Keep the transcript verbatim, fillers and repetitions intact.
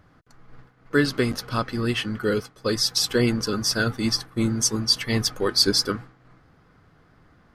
Brisbane's population growth placed strains on South East Queensland's transport system.